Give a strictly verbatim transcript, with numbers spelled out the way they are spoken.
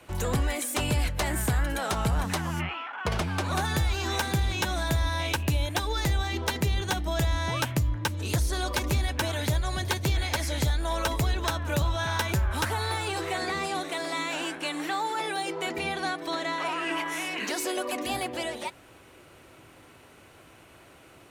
Tú me sigues pensando. Ojalá y ojalá y ojalá y que no vuelva y te pierda por ahí. Y yo sé lo que tiene, pero ya no me entretiene, eso ya no lo vuelvo a probar. Ojalá y ojalá y ojalá y que no vuelva y te pierda por ahí. Yo sé lo que tiene, pero ya